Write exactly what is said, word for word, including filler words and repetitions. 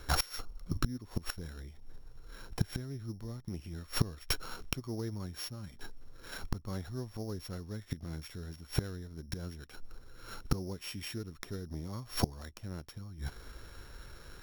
A beautiful fairy. The fairy who brought me here first took away my sight, but by her voice I recognized her as the fairy of the desert, though what she should have carried me off for I cannot tell you.